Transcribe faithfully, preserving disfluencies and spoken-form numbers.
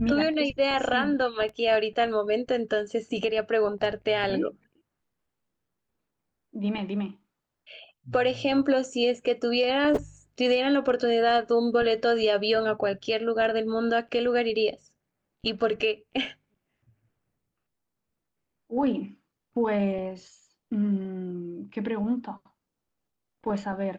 Tuve Mira, una es- idea sí, random aquí ahorita al momento, entonces sí quería preguntarte algo. sí, dime, dime. Por ejemplo, si es que tuvieras, te dieran la oportunidad de un boleto de avión a cualquier lugar del mundo, ¿a qué lugar irías? ¿Y por qué? Uy, pues, mm, ¿qué pregunta? Pues a ver,